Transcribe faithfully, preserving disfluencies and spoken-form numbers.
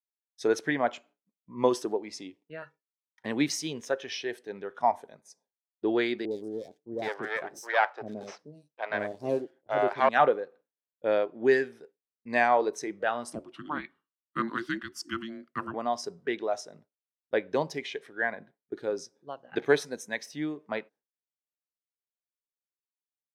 So that's pretty much most of what we see. Yeah. And we've seen such a shift in their confidence, the way they react, reacted, reacted, reacted to this pandemic, uh, how, how uh, coming out of it, uh, with now, let's say, balanced opportunity. Right. And I think it's giving everyone else a big lesson. Like, don't take shit for granted, because the person that's next to you might